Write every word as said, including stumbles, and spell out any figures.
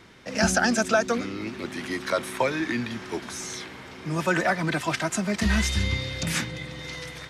Erste Einsatzleitung. Und die geht gerade voll in die Box. Nur weil du Ärger mit der Frau Staatsanwältin hast?